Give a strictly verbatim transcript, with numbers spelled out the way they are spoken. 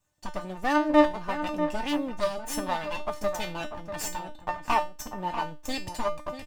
av november och hade en grym dejt som varade åtta timmar och bestod av allt mellan deep talk och